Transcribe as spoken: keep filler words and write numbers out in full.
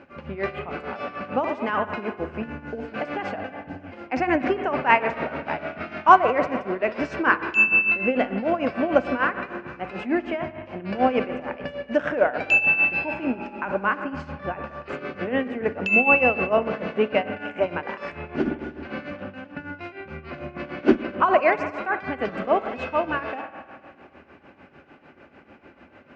vier schandhouden. Wat is nou goede koffie of espresso? Er zijn een drietal pijlers belangrijk. Allereerst natuurlijk de smaak. We willen een mooie volle smaak met een zuurtje en een mooie bitterheid. De geur. De koffie moet aromatisch ruiken. We willen natuurlijk een mooie, romige, dikke cremalaag. Allereerst start met het drogen en schoonmaken